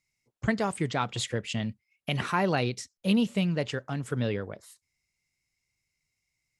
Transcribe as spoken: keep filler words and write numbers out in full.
print off your job description and highlight anything that you're unfamiliar with.